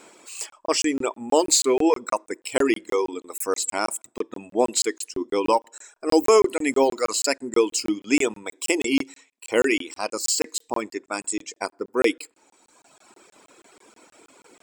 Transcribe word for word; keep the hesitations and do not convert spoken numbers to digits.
Oisin Monsell got the Kerry goal in the first half to put them one six to a goal up, and although Donegal got a second goal through Liam McKinney, Kerry had a six-point advantage at the break.